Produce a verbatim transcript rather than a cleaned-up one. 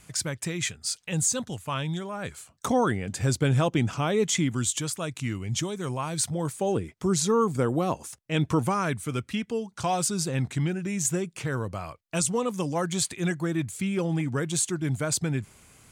expectations, and simplifying your life. Corient has been helping high achievers just like you enjoy their lives more fully, preserve their wealth, and provide for the people, causes, and communities they care about. As one of the largest integrated fee-only registered investment